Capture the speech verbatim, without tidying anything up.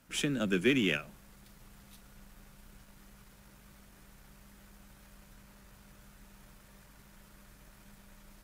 Of the video.